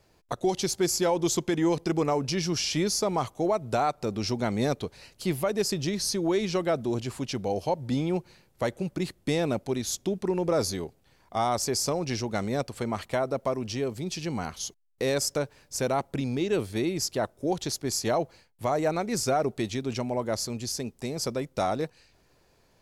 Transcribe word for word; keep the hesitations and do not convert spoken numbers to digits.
A Corte Especial do Superior Tribunal de Justiça marcou a data do julgamento que vai decidir se o ex-jogador de futebol Robinho vai cumprir pena por estupro no Brasil. A sessão de julgamento foi marcada para o dia vinte de março. Esta será a primeira vez que a Corte Especial vai analisar o pedido de homologação de sentença da Itália